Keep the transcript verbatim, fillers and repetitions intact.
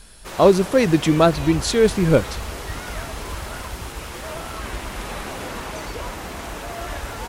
I was afraid that you might have been seriously hurt.